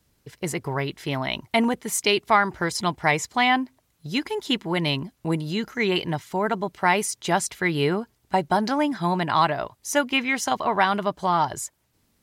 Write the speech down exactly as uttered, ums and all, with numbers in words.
is a great feeling. And with the State Farm Personal Price Plan, you can keep winning when you create an affordable price just for you by bundling home and auto. So give yourself a round of applause.